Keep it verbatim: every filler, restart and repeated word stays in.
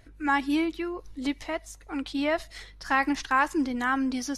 Mahilju, Lipezk und Kiew tragen Straßen den Namen dieses